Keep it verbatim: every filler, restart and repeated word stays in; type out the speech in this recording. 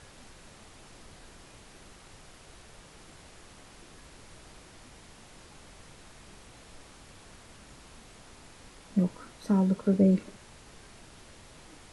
Yok, sağlıklı değil.